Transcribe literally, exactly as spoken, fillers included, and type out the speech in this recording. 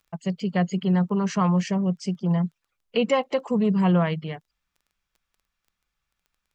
আচ্ছা, ঠিক আছে কিনা, কোনো সমস্যা হচ্ছে কিনা। এটা একটা খুবই ভালো আইডিয়া।